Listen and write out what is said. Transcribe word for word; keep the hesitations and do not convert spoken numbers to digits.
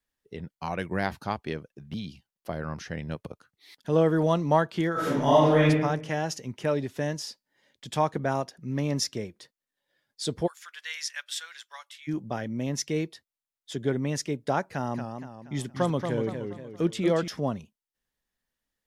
an autographed copy of the Firearms Training Notebook. Hello, everyone. Mark here from On the Range Podcast and Kelly Defense to talk about Manscaped. Support for today's episode is brought to you by Manscaped. So go to manscaped dot com, use the promo code O T R twenty.